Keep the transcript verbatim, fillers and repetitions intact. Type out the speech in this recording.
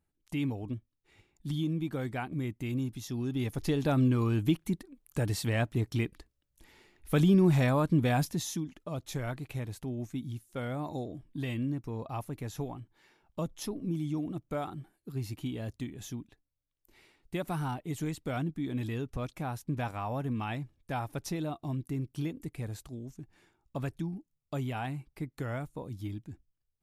Det er Morten. Lige inden vi går i gang med denne episode, vil jeg fortælle dig om noget vigtigt, der desværre bliver glemt. For lige nu hærger den værste sult- og tørkekatastrofe i fyrre år landene på Afrikas Horn, og to millioner børn risikerer at dø af sult. Derfor har S O S Børnebyerne lavet podcasten Hvad rager det mig?, der fortæller om den glemte katastrofe, og hvad du og jeg kan gøre for at hjælpe.